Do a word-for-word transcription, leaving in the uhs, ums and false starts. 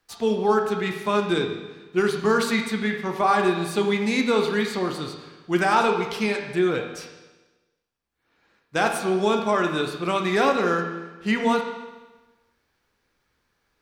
gospel work to be funded. There's mercy to be provided. And so we need those resources. Without it, we can't do it. That's the one part of this. But on the other, he wants